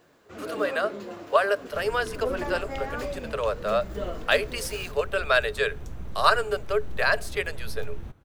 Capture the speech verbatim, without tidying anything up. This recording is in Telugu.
అద్భుతమైన వాళ్ళ త్రైమాసిక ఫలితాలు ప్రకటించిన తర్వాత ఐటీసీ హోటల్ మేనేజర్ ఆనందంతో డాన్స్ చేయడం చూశాను.